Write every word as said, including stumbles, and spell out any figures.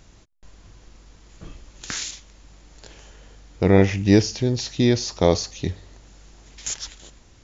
рождественские сказки